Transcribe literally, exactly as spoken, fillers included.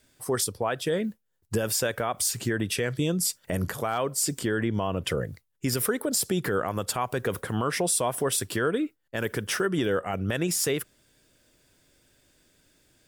for supply chain, DevSecOps security champions, and cloud security monitoring. He's a frequent speaker on the topic of commercial software security and a contributor on many safe